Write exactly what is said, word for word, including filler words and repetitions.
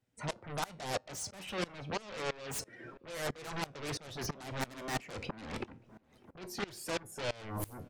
to help provide that, especially in those rural areas where they don't have the resources you might have in a metro community. What's your sense of